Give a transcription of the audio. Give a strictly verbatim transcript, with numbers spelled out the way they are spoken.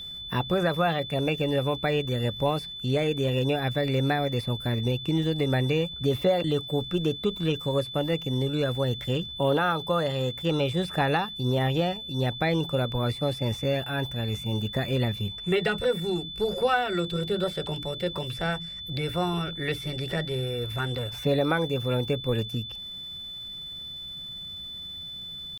Après avoir réclamé que nous n'avons pas eu de réponse, il y a eu des réunions avec les maires de son cabinet qui nous ont demandé de faire les copies de toutes les correspondances que nous lui avons écrites. On a encore réécrit, mais jusqu'à là, il n'y a rien, il n'y a pas une collaboration sincère entre les syndicats et la ville. Mais d'après vous, pourquoi l'autorité doit se comporter comme ça devant le syndicat des vendeurs? C'est le manque de volonté politique.